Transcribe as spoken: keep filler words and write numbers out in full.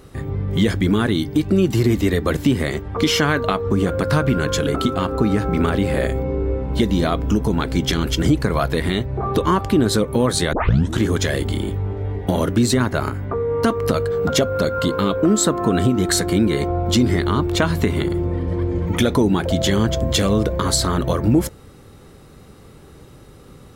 यह बीमारी इतनी धीरे धीरे बढ़ती है कि शायद आपको यह पता भी न चले कि आपको यह बीमारी है। यदि आप ग्लूकोमा की जांच नहीं करवाते हैं तो आपकी नजर और ज्यादा कमजोर हो जाएगी, और भी ज्यादा तब तक जब तक कि आप उन सबको नहीं देख सकेंगे जिन्हें आप चाहते हैं। ग्लूकोमा की जांच जल्द, आसान और मुफ्त